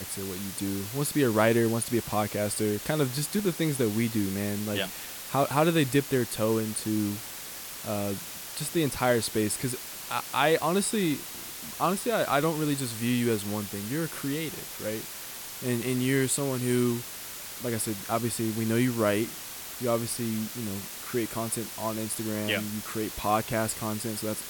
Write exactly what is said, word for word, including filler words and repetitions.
to what you do, wants to be a writer, wants to be a podcaster, kind of just do the things that we do, man. Like, yeah. how how do they dip their toe into uh, just the entire space? Because I, I honestly, honestly, I, I don't really just view you as one thing. You're a creative, right? And and you're someone who, like I said, obviously we know you write. You obviously, you know, create content on Instagram. Yeah. You create podcast content, so that's